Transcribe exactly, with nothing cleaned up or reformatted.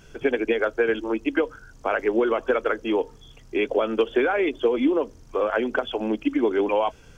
acciones que tiene que hacer el municipio para que vuelva a ser atractivo. Eh, cuando se da eso, y uno, hay un caso muy típico que uno va